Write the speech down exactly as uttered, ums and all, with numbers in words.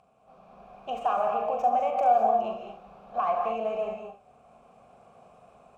อีกสามอาทิตย์กูจะไม่ได้เจอมึงอีกหลายปีเลยดิ